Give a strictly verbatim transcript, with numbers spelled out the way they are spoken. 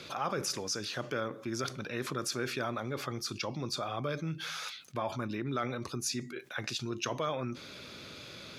arbeitslos. Ich habe ja, wie gesagt, mit elf oder zwölf Jahren angefangen zu jobben und zu arbeiten, war auch mein Leben lang im Prinzip eigentlich nur Jobber und